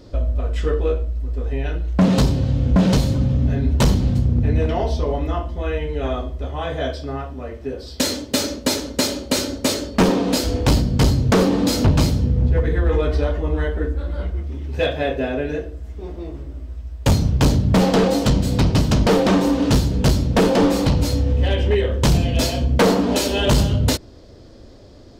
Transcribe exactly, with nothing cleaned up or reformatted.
a, a triplet with the hand. And, and then also I'm not playing, uh, the hi-hat's not like this. Did you ever hear a Led Zeppelin record that had that in it? Kashmir.